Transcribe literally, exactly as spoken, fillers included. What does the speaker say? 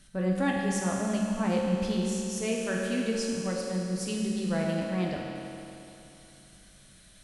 But in front he saw only quiet and peace, save for a few distant horsemen who seemed to be riding at random.